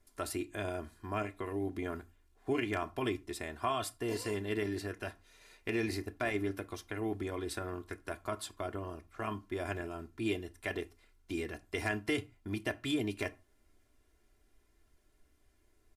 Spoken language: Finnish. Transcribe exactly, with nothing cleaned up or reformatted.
vastasi äh, Marco Rubion hurjaan poliittiseen haasteeseen edelliseltä, edellisiltä päiviltä, koska Rubio oli sanonut, että katsokaa Donald Trumpia, hänellä on pienet kädet, tiedättehän te, mitä pieni kädet